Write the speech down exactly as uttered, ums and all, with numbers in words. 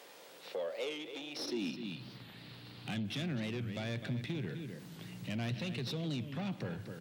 for A B C. I'm generated by a computer, and I think it's only proper